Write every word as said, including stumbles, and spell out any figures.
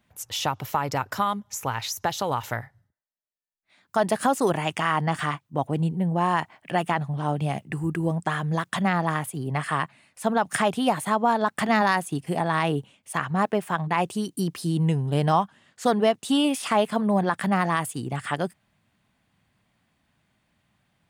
shopify.com slash special offer ก่อนจะเข้าสู่รายการนะคะบอกไว้นิดนึงว่ารายการของเราเนี่ยดูดวงตามลัคนาราศีนะคะสำหรับใครที่อยากทราบว่าลัคนาราศีคืออะไรสามารถไปฟังได้ที่ อี พี หนึ่งเลยเนาะส่วนเว็บที่ใช้คำนวณลัคนาราศีนะคะก็